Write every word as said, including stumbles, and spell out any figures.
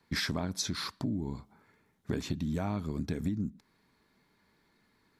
die schwarze Spur, welche die Jahre und der Wind